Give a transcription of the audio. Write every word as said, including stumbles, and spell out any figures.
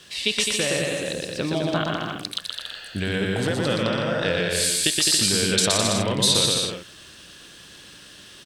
fixe euh, ce montant? Le gouvernement euh, fixe le, le salaire minimum sur